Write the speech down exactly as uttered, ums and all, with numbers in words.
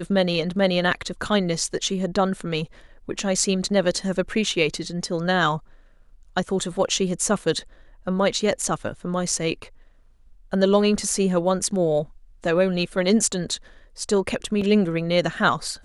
of many and many an act of kindness that she had done for me, which I seemed never to have appreciated until now. I thought of what she had suffered, and might yet suffer for my sake, and the longing to see her once more, though only for an instant, still kept me lingering near the house,